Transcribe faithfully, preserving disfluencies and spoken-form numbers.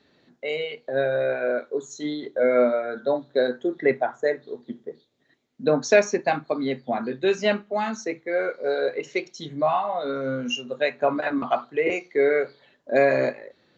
et euh, aussi euh, donc, euh, toutes les parcelles occupées. Donc ça, c'est un premier point. Le deuxième point, c'est que euh, effectivement, euh, je voudrais quand même rappeler que euh,